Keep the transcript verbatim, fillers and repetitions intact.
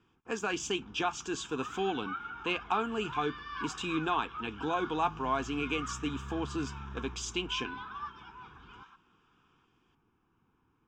As they seek justice for the fallen, their only hope is to unite in a global uprising against the forces of extinction.